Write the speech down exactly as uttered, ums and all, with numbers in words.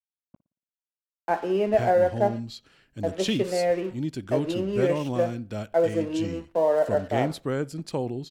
Patton Holmes, and the Chiefs. You need to go to bet online dot a g. From game spreads and totals